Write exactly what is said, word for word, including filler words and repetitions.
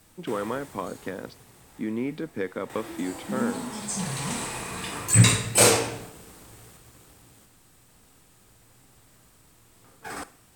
Enjoy my podcast. You need to pick up a few turns.